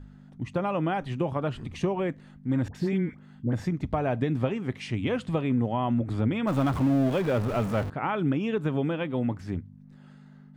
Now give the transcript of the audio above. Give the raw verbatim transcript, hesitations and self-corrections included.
הוא השתנה לא מעט, יש דור חדש של תקשורת, מנסים, מנסים טיפה לעדן דברים, וכשיש דברים נורא מוגזמים, אז אנחנו, רגע, אז, אז הקהל מאיר את זה ואומר, רגע, הוא מגזים.